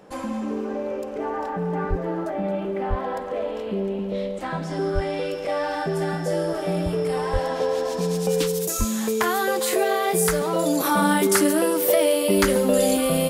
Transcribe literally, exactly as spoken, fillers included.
I try so hard to fade away.